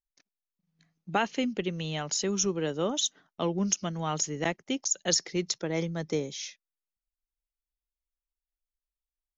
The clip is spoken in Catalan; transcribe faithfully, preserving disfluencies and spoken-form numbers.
Va fer imprimir als seus obradors alguns manuals didàctics escrits per ell mateix.